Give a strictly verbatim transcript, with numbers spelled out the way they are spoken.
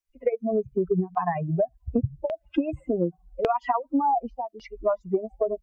três municípios na Paraíba e pouquíssimos. Eu acho que a última estatística que nós tivemos foram